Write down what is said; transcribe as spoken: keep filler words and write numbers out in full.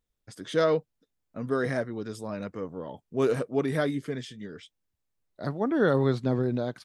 fantastic show. I'm very happy with this lineup overall. What, what, how you finishing yours? I wonder. I was never into X